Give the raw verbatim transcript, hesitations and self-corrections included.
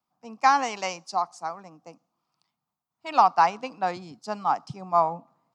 並加利利作首領的。希羅底的女兒進來跳舞，